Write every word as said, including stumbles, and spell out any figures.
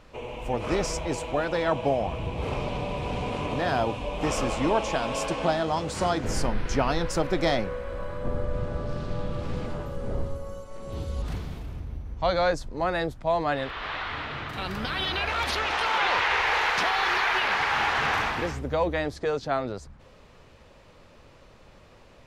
For this is where they are born. Now, this is your chance to play alongside some giants of the game. Hi guys, my name's Paul Mannion. And Mannion and after a goal! Paul Mannion! This is the Go Game Skills Challenges.